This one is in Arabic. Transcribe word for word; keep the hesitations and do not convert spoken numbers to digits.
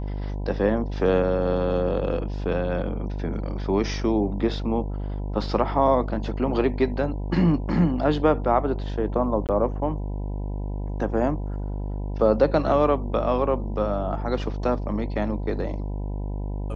انت فاهم، في في في, في وشه وفي جسمه. فالصراحة كان شكلهم غريب جدا. أشبه بعبدة الشيطان لو تعرفهم، انت فاهم. فده كان أغرب أغرب آه، حاجة شفتها في أمريكا يعني وكده يعني.